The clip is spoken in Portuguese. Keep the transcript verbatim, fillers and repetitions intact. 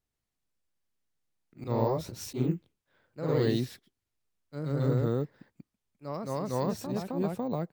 Nossa, sim. Não, é isso. Aham. Nossa, nossa, isso que eu ia falar.